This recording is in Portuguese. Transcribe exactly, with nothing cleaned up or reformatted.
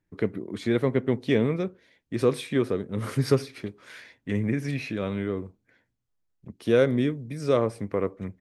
O, campe... o Steelers foi um campeão que anda e só desfio, sabe? Só desfio. E ainda existe lá no jogo. O que é meio bizarro, assim, para.